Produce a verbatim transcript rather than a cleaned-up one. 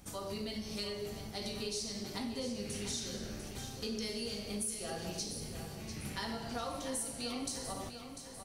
for women health, education and their nutrition in Delhi and N C R region. I am a proud recipient of